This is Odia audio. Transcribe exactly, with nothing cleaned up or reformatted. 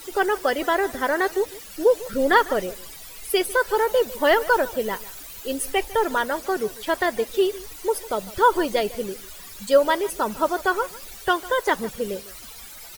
କନ କରିବାର ଧାରଣାକୁ ମୁଁ ଘୃଣା କରେ। ଶେଷ ଥରଟି ଭୟଙ୍କର ଥିଲା। ଇନ୍ସପେକ୍ଟର ମାନଙ୍କ ରୁକ୍ଷତା ଦେଖି ମୁଁ ସ୍ତବ୍ଧ ହୋଇଯାଇଥିଲି, ଯେଉଁମାନେ ସମ୍ଭବତଃ ଟଙ୍କା ଚାହୁଁଥିଲେ।